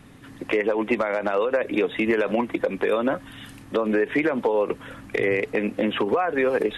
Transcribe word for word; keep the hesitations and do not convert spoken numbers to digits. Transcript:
que es la última ganadora, y Osiria, la multicampeona, donde desfilan por eh, en, en sus barrios. Es